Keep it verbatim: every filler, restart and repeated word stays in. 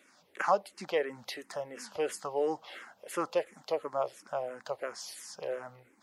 how did you get into tennis, first of all? So talk, talk about uh, talk us um,